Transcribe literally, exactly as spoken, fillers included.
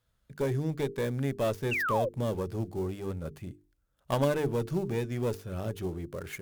કહ્યું કે તેમની પાસે સ્ટોકમાં વધુ ગોળીઓ નથી. અમારે વધુ બે દિવસ રાહ જોવી પડશે.